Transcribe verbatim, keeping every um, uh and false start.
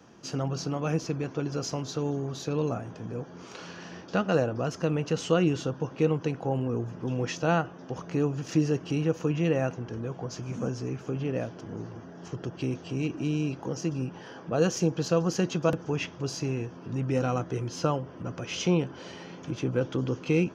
senão você não vai receber atualização do seu celular, entendeu? Então, galera, basicamente é só isso. É porque não tem como eu, eu mostrar, porque eu fiz aqui e já foi direto, entendeu? Consegui fazer e foi direto. Eu futuquei aqui e consegui. Mas assim, pessoal, você ativar depois que você liberar lá a permissão da pastinha e tiver tudo ok,